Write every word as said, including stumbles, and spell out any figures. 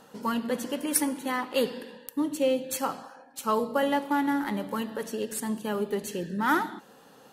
Point પછી કેટલી સંખ્યા? એક. શું છે? છ. છ ઉપર લખવાના અને પોઈન્ટ પછી એક સંખ્યા હોય તો છેદમાં